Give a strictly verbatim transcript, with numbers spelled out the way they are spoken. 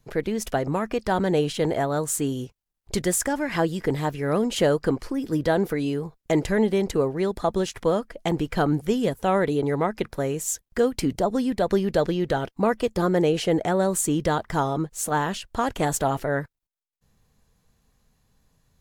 Produced by Market Domination, L L C. To discover how you can have your own show completely done for you and turn it into a real published book and become the authority in your marketplace, go to w w w dot market domination l l c dot com slash podcast offer.